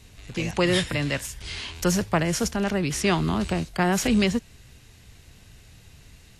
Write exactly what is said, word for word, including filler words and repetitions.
puede desprenderse. Entonces, para eso está la revisión, ¿no? Cada seis meses